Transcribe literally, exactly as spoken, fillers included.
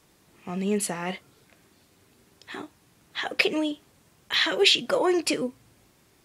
on the inside. How, how can we, how is she going to?